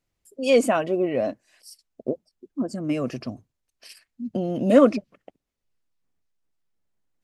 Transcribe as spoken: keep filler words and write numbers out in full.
叶想这个人，我好像没有这种，嗯，没有这。